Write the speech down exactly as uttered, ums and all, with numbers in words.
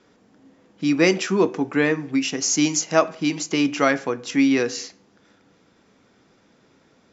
He went through a programme which has since helped him stay dry for three years